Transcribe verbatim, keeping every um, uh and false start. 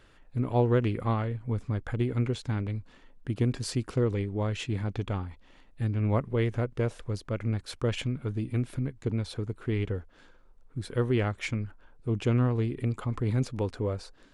and already I, with my petty understanding, begin to see clearly why she had to die, and in what way that death was but an expression of the infinite goodness of the Creator, whose every action, though generally incomprehensible to us,